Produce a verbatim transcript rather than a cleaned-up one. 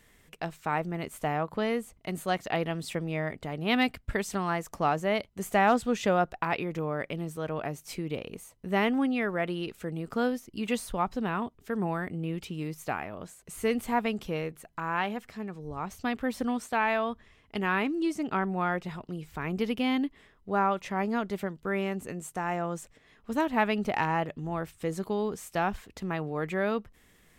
a five-minute style quiz and select items from your dynamic, personalized closet. The styles will show up at your door in as little as two days. Then when you're ready for new clothes, you just swap them out for more new-to-you styles. Since having kids, I have kind of lost my personal style, and I'm using Armoire to help me find it again while trying out different brands and styles without having to add more physical stuff to my wardrobe.